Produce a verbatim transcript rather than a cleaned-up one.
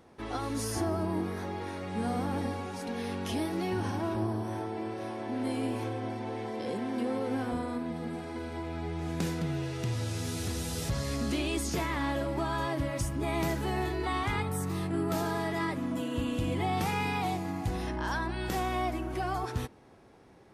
I'm so lost. Can you hold me in your arms? These shadow waters never met what I needed. I'm letting go.